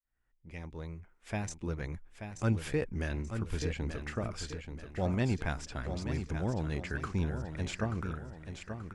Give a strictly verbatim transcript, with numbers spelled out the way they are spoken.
gambling, fast living, unfit men for positions of trust, while many pastimes leave the moral nature cleaner and stronger.